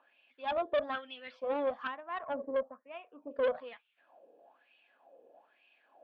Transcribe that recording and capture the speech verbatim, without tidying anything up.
Estudiado por la Universidad de Harvard en Filosofía y Psicología.